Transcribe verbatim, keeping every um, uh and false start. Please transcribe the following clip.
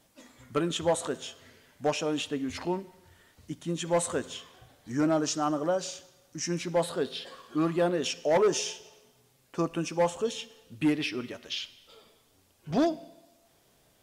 Birinchi bosqich boshlanishdagi uchqun, ikkinchi bosqich yo'nalishni aniqlash, uchinchi bosqich o'rganish, olish, to'rtinchi bosqich berish, o'rgatish. Bu